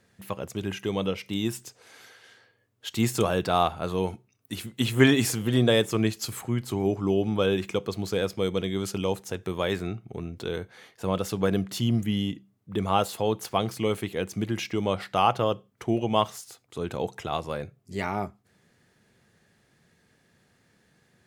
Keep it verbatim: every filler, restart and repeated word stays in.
einfach als Mittelstürmer da stehst, stehst du halt da. Also ich, ich, will, ich will ihn da jetzt noch nicht zu früh zu hoch loben, weil ich glaube, das muss er erstmal über eine gewisse Laufzeit beweisen. Und äh, ich sag mal, dass du bei einem Team wie dem H S V zwangsläufig als Mittelstürmer Starter Tore machst, sollte auch klar sein. Ja.